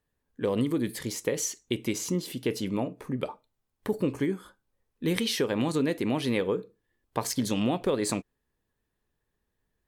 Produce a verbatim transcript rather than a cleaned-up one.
Leur niveau de tristesse était significativement plus bas. Pour conclure, les riches seraient moins honnêtes et moins généreux parce qu'ils ont moins peur des sanctions.